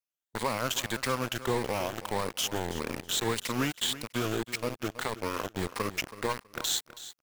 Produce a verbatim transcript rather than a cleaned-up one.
At last he determined to go on quite slowly, so as to reach the village under cover of the approaching darkness.